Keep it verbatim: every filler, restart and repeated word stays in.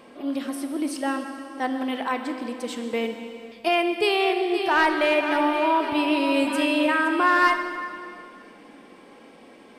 এমনি হাসিবুল ইসলাম তার মনের আর্য কি লিখতে শুনবেন। এন্তিম কালে নবীজি আমার